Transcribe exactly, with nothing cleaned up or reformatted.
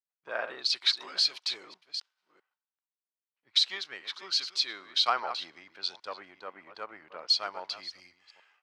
That is exclusive to... Excuse me, exclusive to Simul T V. Visit w w w dot simul t v